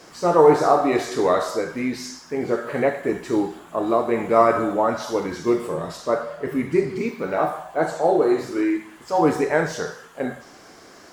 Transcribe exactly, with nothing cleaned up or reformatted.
It's not always obvious to us that these things are connected to a loving God who wants what is good for us. But if we dig deep enough, that's always the, it's always the answer. And